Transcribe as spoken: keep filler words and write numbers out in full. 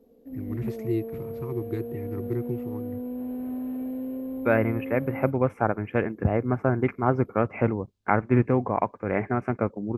المنافس ليك صعب بجد، يعني ربنا يكون في عوننا. يعني مش لعيب بتحبه بس على بن شرقي، انت لعيب مثلا ليك معاه ذكريات حلوه، عارف دي اللي توجع اكتر. يعني احنا مثلا كجمهور